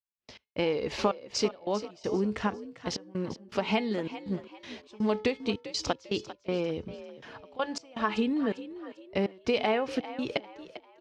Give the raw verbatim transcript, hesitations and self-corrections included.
øh, for til at overgive sig uden kamp. Altså hun forhandlede med den. Så hun var dygtig strateg. Øh, og grunden til, at jeg har hende med, øh, det er jo fordi, at